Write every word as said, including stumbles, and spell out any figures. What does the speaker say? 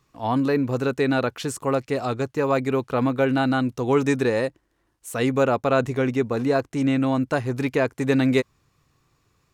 Online ಭದ್ರತೆನ ರಕ್ಷಿಸ್ಕೊಳಕ್ಕೆ ಅಗತ್ಯವಾಗಿರೋ ಕ್ರಮಗಳ್ನ ನಾನ್ ತಗೊಳ್ದಿದ್ರೆ cyber ಅಪರಾಧಿಗಳ್ಗೆ ಬಲಿಯಾಗ್ತೀನೇನೋ ಅಂತ ಹೆದ್ರಿಕೆ ಆಗ್ತಿದೆ ನಂಗೆ.